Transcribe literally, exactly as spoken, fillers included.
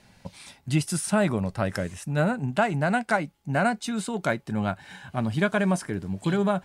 実質最後の大会です。だいななかいなな中総会っていうのがあの開かれますけれども、これは